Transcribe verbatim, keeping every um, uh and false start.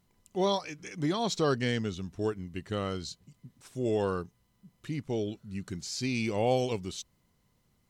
Well, the All-Star Game is important because for people, you can see all of the